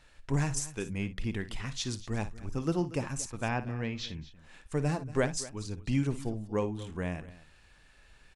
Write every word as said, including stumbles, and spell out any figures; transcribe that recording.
breast that made Peter catch his breath with a little gasp of admiration, for that breast was a beautiful rose red.